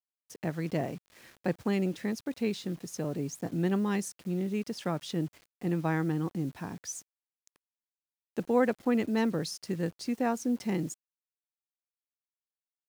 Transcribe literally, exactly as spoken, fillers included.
every day by planning transportation facilities that minimize community disruption and environmental impacts. The board appointed members to the two thousand ten